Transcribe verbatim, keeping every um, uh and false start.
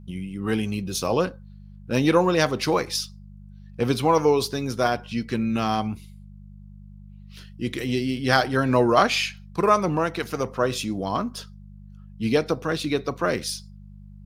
you, you really need to sell it, then you don't really have a choice. If it's one of those things that you can, um, you, you, you you're in no rush, put it on the market for the price you want. You get the price, you get the price.